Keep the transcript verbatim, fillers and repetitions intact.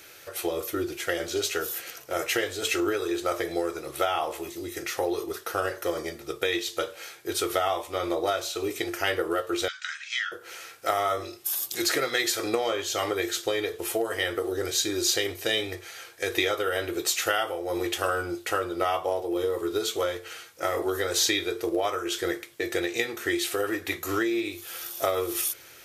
flow through the transistor. Uh, transistor really is nothing more than a valve. We, we control it with current going into the base, but it's a valve nonetheless, so we can kind of represent that here. Um, it's going to make some noise, so I'm going to explain it beforehand, but we're going to see the same thing at the other end of its travel. When we turn turn the knob all the way over this way, uh, we're going to see that the water is going to going to increase for every degree of